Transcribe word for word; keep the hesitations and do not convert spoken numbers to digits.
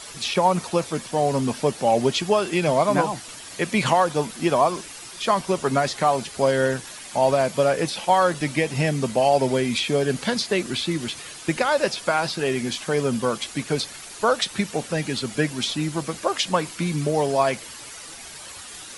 Sean Clifford throwing him the football, which was, you know, I don't no. know. It'd be hard to, you know, I, Sean Clifford, nice college player, all that, but it's hard to get him the ball the way he should. And Penn State receivers, the guy that's fascinating is Treylon Burks, because Burks people think is a big receiver, but Burks might be more like